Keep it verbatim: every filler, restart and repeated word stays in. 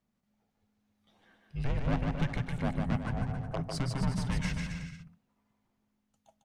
Leave a ticket for the member on Sesame Station.